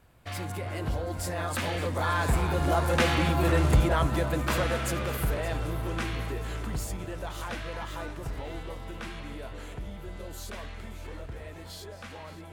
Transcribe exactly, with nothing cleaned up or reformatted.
Getting whole towns polarized, either love it or leave it. Indeed, I'm giving credit to the fam who believed it. Preceded the hype of the hyperbole of the media. Even though some people abandoned ship on the